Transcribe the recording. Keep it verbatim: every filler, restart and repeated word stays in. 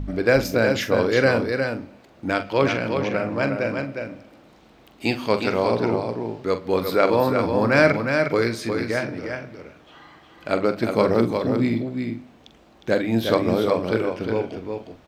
به دستن، شاعرن، نقاشن، هنرمندن. این خاطرها رو با زبان هنر بایستی نگه دارن. البته کارهای خوبی در این سالهای آخر اتفاق